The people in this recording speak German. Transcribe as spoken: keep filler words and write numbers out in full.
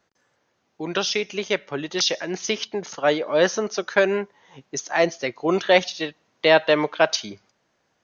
Unterschiedliche politische Ansichten frei äußern zu können, ist eines der Grundrechte der Demokratie.